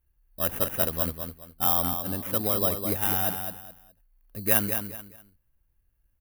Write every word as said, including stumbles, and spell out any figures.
or a subset of them. Um, and then similar, like we had, again,